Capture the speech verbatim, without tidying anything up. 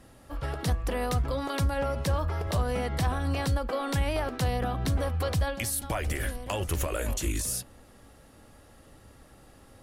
Me atrevo a comérmelo todo. Hoy estás jangueando con ella, pero después tal vez Spider Autofalanges.